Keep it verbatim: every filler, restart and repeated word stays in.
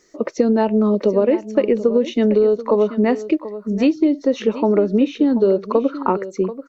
акціонерного товариства із залученням додаткових внесків здійснюється шляхом розміщення додаткових акцій.